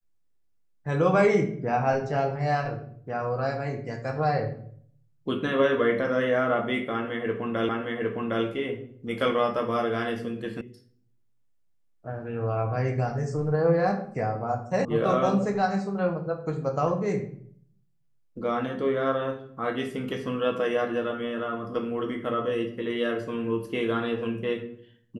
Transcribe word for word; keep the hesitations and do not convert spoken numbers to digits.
Hello भाई, क्या हाल चाल है यार। क्या हो रहा है भाई, क्या कर रहा है। कुछ नहीं भाई, बैठा था यार। अभी कान में हेडफोन डाल के निकल रहा था बाहर गाने सुनते सुनते। अरे वाह भाई, गाने सुन रहे हो यार, क्या बात है। मतलब यार कौन से गाने सुन रहे हो, मतलब कुछ बताओगे। गाने तो यार अरिजीत सिंह के सुन रहा था यार। जरा मेरा मतलब मूड भी खराब है, इसके लिए यार सुन उसके गाने सुन के